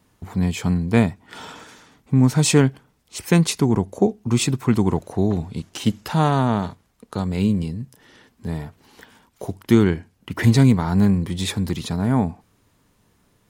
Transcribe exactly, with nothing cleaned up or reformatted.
보내주셨는데 뭐 사실 십 센티미터도 그렇고 루시드 폴도 그렇고 이 기타가 메인인 네, 곡들이 굉장히 많은 뮤지션들이잖아요.